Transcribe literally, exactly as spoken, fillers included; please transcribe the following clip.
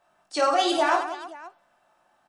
九个一条。